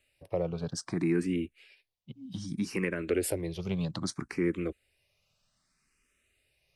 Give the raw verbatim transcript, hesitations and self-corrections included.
para los seres queridos y, y, y generándoles también sufrimiento, pues porque no